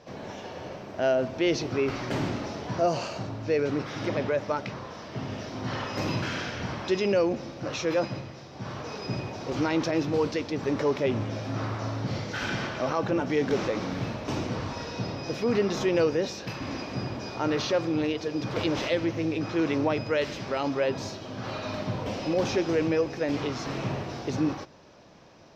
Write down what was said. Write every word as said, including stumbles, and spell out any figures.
Uh, basically, oh, bear with me, get my breath back. Did you know that sugar is nine times more addictive than cocaine? Well, how can that be a good thing? The food industry know this, and they're shoveling it into pretty much everything, including white bread, brown breads. More sugar in milk than is is